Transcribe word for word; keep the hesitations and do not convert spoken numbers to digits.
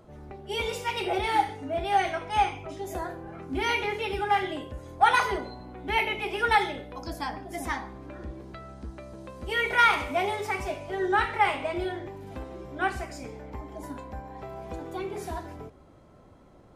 You study very very well, okay? Okay, sir. Do your duty regularly. All of you, do your duty regularly. Okay, sir. Okay, sir. You will try, then you will succeed. You will not try, then you will not succeed. Okay, sir. So, thank you, sir.